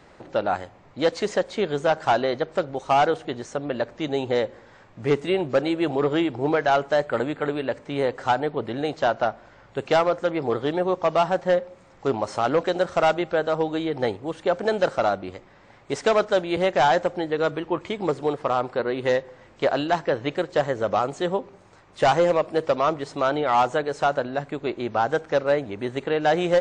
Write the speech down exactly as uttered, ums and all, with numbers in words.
मुब्तला है, ये अच्छी से अच्छी ग़िज़ा खा ले, जब तक बुखार है उसके जिस्म में लगती नहीं है। बेहतरीन बनी हुई मुर्गी मुंह में डालता है, कड़वी कड़वी लगती है, खाने को दिल नहीं चाहता, तो क्या मतलब ये मुर्गी में कोई कबाहत है, कोई मसालों के अंदर खराबी पैदा हो गई है? नहीं, वो उसके अपने अंदर खराबी है। इसका मतलब यह है कि आयत अपनी जगह बिल्कुल ठीक मजमून फराहम कर रही है कि अल्लाह का जिक्र चाहे ज़बान से हो, चाहे हम अपने तमाम जिस्मानी आज़ा के साथ अल्लाह की कोई इबादत कर रहे हैं, ये भी जिक्र इलाही है।